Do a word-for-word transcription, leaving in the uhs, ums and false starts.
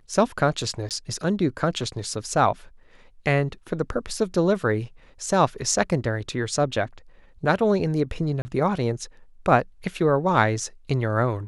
Self-consciousness is undue consciousness of self, and, for the purpose of delivery, self is secondary to your subject, not only in the opinion of the audience, but, if you are wise, in your own.